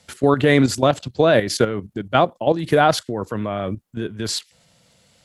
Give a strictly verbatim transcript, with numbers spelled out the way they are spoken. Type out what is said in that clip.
four games left to play. So about all you could ask for from uh, th- this